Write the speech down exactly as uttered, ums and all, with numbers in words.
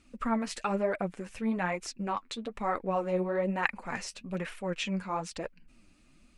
promised other of the three knights not to depart while they were in that quest, but if fortune caused it.